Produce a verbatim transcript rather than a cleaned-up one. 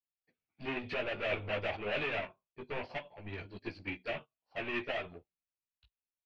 li ġala darba daħlu għaliha jkun ħaqhom jieħdu tiżbita ħalli jitgħallmu.